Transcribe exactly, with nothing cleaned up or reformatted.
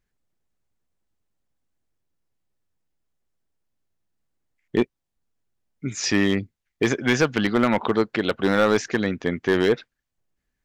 Eh, sí, es- de esa película me acuerdo que la primera vez que la intenté ver,